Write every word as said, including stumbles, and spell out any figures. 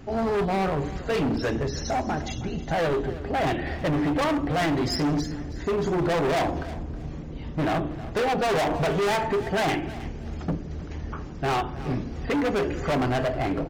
all lot of things, and there's so much detail to plan. And if you don't plan these things, things will go wrong. You know, they will go wrong, but you have to plan. Now, think of it from another angle.